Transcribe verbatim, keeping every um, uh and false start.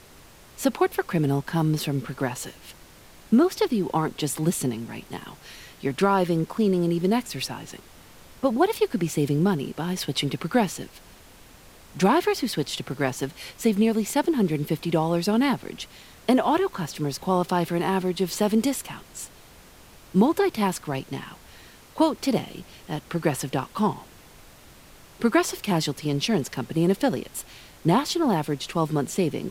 Support for Criminal comes from Progressive. Most of you aren't just listening right now. You're driving, cleaning, and even exercising. But what if you could be saving money by switching to Progressive? Drivers who switch to Progressive save nearly seven hundred fifty dollars on average, and auto customers qualify for an average of seven discounts. Multitask right now. Quote today at progressive dot com. Progressive Casualty Insurance Company and Affiliates. National average twelve-month savings